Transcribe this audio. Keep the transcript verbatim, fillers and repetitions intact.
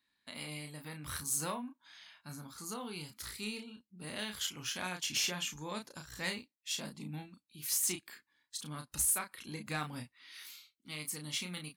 לבין מחזור, אז המחזור יתחיל בערך שלושה עד שישה שבועות אחרי שהדימום יפסיק, זאת אומרת פסק לגמרי. אצל נשים